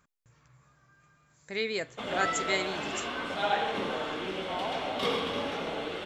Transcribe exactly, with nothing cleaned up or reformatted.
привет, рад тебя видеть.